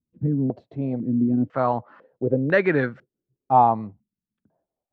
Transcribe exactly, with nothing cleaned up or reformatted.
payroll team in the N F L with a negative um,